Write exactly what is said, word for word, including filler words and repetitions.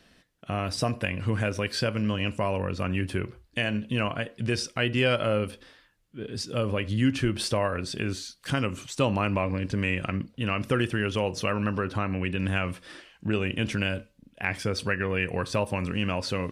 uh, something who has like seven million followers on YouTube. And, you know, I, this idea of of like YouTube stars is kind of still mind boggling to me. I'm, you know, I'm thirty-three years old. So I remember a time when we didn't have really internet access regularly or cell phones or email. So